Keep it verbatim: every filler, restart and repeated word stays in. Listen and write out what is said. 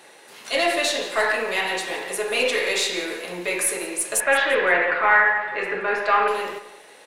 Inefficient parking management is a major issue in big cities, especially where the car is the most dominant